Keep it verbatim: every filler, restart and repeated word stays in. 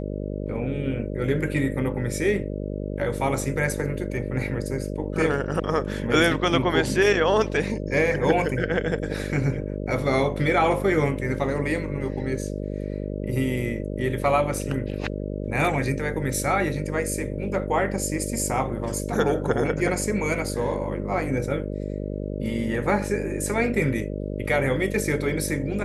Então, eu lembro que quando eu comecei, aí eu falo assim, parece que faz muito tempo, né? Mas faz pouco tempo. Eu Mas lembro tipo, quando eu no comecei começo. ontem. É, ontem. A, a primeira aula foi ontem. Eu falei, eu lembro no meu começo. E, e ele falava assim: Não, a gente vai começar e a gente vai segunda, quarta, sexta e sábado. Eu falava, você tá louco, um dia na semana só, olha lá ainda, sabe? E ele vai- você você vai entender. E cara, realmente assim, eu tô indo segunda.